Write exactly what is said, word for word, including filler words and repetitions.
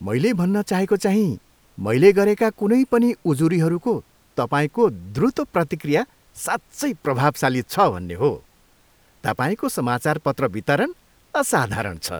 मैले भन्न चाहेको चाहिँ मैले गरेका कुनै पनि उजुरीहरूको तपाईँको द्रुत प्रतिक्रिया साँच्चै प्रभावशाली छ भन्ने हो। तपाईँको समाचारपत्र वितरण असाधारण छ।